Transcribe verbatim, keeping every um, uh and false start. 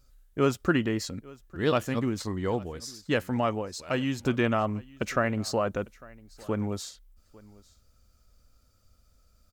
It was pretty decent. It was pretty, really? I think oh, it was from your voice. Was, yeah, from my voice. Wow. I used it in um a training slide that Flynn was